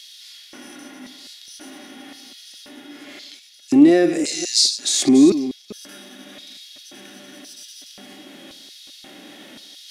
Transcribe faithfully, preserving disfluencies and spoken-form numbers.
The nib is smooth.